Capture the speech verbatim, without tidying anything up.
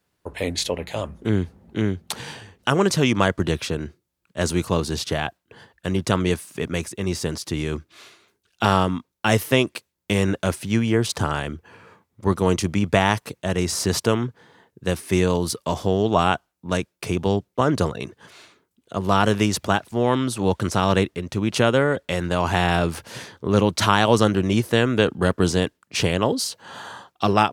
more pain still to come. Mm, mm. I want to tell you my prediction as we close this chat, and you tell me if it makes any sense to you. Um, I think in a few years' time, we're going to be back at a system that feels a whole lot like cable bundling. A lot of these platforms will consolidate into each other, and they'll have little tiles underneath them that represent channels. A lot